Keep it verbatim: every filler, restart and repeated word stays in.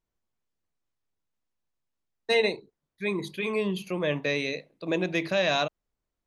नहीं नहीं, string string instrument है ये, तो मैंने देखा है यार।